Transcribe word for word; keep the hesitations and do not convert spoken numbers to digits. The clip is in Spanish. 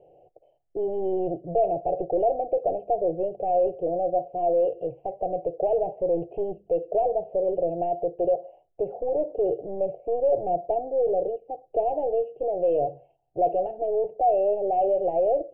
Y bueno, particularmente con estas de Jim Carrey, que uno ya sabe exactamente cuál va a ser el chiste, cuál va a ser el remate, pero te juro que me sigo matando de la risa cada vez que la veo. La que más me gusta es Liar Liar,